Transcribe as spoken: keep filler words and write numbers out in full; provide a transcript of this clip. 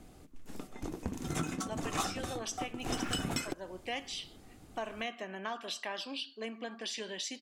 L'aparició de les tècniques de degoteig permeten, en altres casos, la implantació de